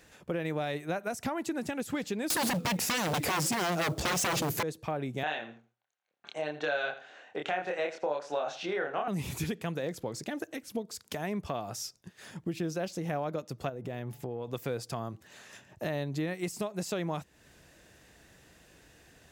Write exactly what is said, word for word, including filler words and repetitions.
But anyway, that, that's coming to Nintendo Switch, and this was a big thing because, you know, a PlayStation first-party game. And uh, it came to Xbox last year, and not only did it come to Xbox, it came to Xbox Game Pass, which is actually how I got to play the game for the first time. And, you know, it's not necessarily my...